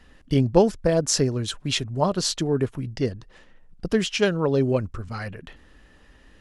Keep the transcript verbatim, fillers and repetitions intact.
Being both bad sailors, we should want a steward if we did, but there's generally one provided.